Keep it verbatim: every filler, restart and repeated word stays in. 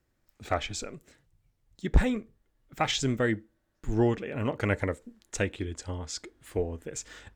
fascism. You paint fascism very broadly, and I'm not going to kind of take you to task for this.